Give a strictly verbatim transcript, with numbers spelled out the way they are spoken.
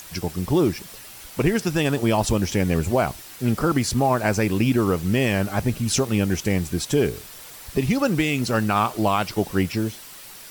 logical conclusion. But here's the thing I think we also understand there as well. I mean, Kirby Smart, as a leader of men, I think he certainly understands this too. That human beings are not logical creatures.